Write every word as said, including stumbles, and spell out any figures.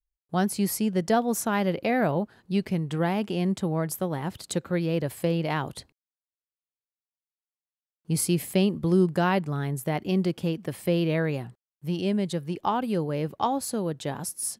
Once you see the double-sided arrow, you can drag in towards the left to create a fade out. You see faint blue guidelines that indicate the fade area. The image of the audio wave also adjusts